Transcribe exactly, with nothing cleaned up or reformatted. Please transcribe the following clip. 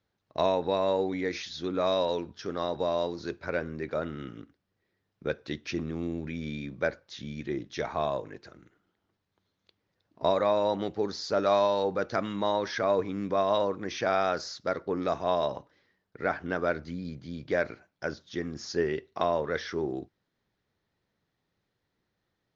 آوایش زلال چون آواز پرندگان و تک نوری بر تیر جهانتان. آرام و پرسلابت اما شاهین وار نشست بر قله ها رهنوردی دیگر از جنس آرش و